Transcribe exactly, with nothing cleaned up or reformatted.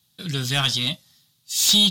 le verrier, fit